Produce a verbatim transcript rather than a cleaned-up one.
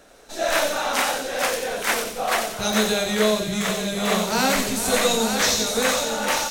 دم دریا دیوانه ها هر کی صدا رو میشنوه